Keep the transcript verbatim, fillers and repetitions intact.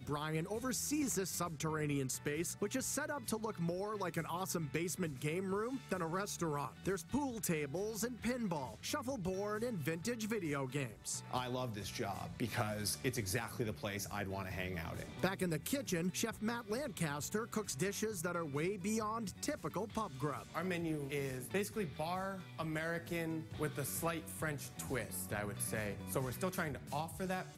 Brian oversees this subterranean space, which is set up to look more like an awesome basement game room than a restaurant. There's pool tables and pinball, shuffleboard, and vintage video games. I love this job because it's exactly the place I'd want to hang out in. Back in the kitchen, Chef Matt Lancaster cooks dishes that are way beyond typical pub grub. Our menu is basically bar American with a slight French twist, I would say. So we're still trying to offer that